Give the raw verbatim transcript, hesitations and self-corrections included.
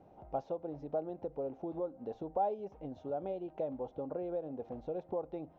Pasó principalmente por el fútbol de su país, en Sudamérica, en Boston River, en Defensor Sporting,